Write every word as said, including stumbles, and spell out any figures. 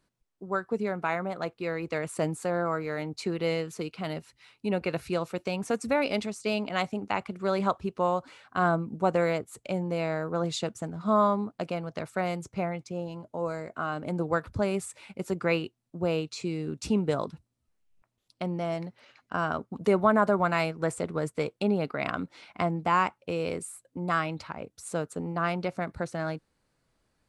work with your environment like you're either a sensor or you're intuitive, so you kind of, you know, get a feel for things. So it's very interesting, and I think that could really help people, um, whether it's in their relationships in the home, again with their friends, parenting, or um, in the workplace. It's a great way to team build. And then uh, the one other one I listed was the Enneagram, and that is nine types. So it's a nine different personality